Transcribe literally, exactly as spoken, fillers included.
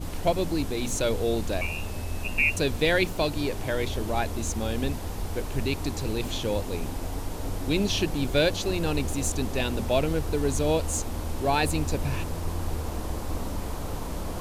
probably be so all day. So very foggy at Perisher right this moment, but predicted to lift shortly. Winds should be virtually non-existent down the bottom of the resorts, rising to